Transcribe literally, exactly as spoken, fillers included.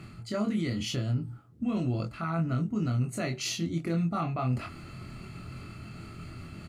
焦的眼神问我他能不能再吃一根棒棒糖。